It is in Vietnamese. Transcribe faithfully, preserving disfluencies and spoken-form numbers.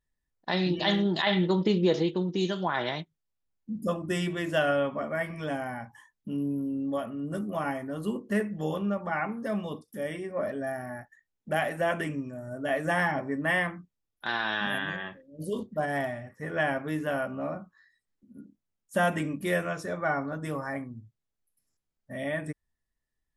anh Ừ, anh anh công ty Việt hay công ty nước ngoài anh? công ty bây giờ bọn anh là ừm, bọn nước ngoài nó rút hết vốn, nó bán cho một cái gọi là đại gia đình ở- đại gia ở Việt Nam. Đấy, À, nó rút về, thế là bây giờ nó gia đình kia nó sẽ vào nó điều hành. Thế